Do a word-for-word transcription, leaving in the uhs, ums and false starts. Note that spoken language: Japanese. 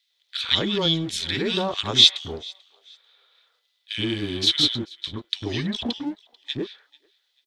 会話にズレがある人。えー、どういうこと？え